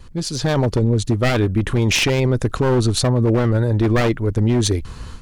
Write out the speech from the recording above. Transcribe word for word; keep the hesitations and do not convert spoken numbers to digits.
Missus Hamilton was divided between shame at the clothes of some of the women and delight with the music.